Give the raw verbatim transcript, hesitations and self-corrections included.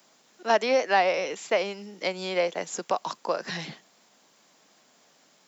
but did you like sat in any that is like super awkward kind